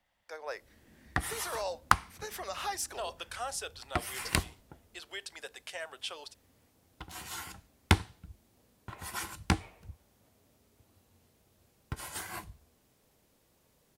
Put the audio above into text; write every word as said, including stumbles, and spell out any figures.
I'm like, these are all they're from the high school. No, the concept is not weird to me. It's weird to me that the camera chose to...